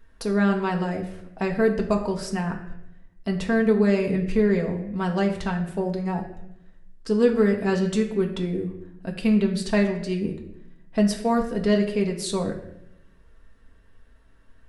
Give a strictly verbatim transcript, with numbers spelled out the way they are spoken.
around my life, I heard the buckle snap, and turned away imperial, my lifetime folding up, deliberate as a duke would do, a kingdom's title deed, henceforth a dedicated sort.